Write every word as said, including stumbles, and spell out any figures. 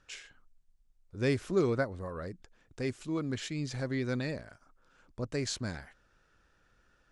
They flew, that was all right. They flew in machines heavier than air, but they smashed.